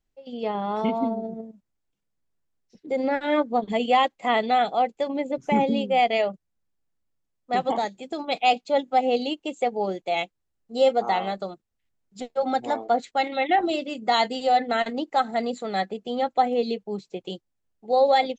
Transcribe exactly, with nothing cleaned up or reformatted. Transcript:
यार, इतना वाहियात था ना, और तुम मुझे पहली कह रहे हो। मैं बताती हूँ तुम्हें एक्चुअल पहेली किसे बोलते हैं। ये बताना हाँ तुम। जो मतलब हाँ बचपन में ना मेरी दादी और नानी कहानी सुनाती थी या पहेली पूछती थी, वो वाली